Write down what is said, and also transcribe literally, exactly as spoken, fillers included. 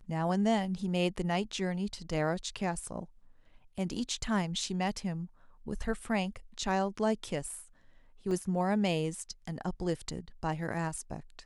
Now and then he made the night journey to Darreuch Castle, and each time she met him with her frank, childlike kiss, he was more amazed and uplifted by her aspect.